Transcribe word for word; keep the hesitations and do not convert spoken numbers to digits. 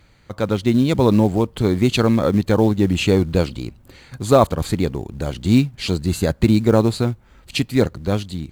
Пока дождей не было, но вот вечером метеорологи обещают дожди. Завтра в среду дожди, шестьдесят три градуса. В четверг дожди,